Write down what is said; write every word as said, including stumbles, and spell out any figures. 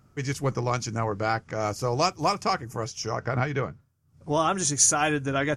We just went to lunch and now we're back. Uh, so a lot, a lot of talking for us, Shotgun. How you doing? Well, I'm just excited that I got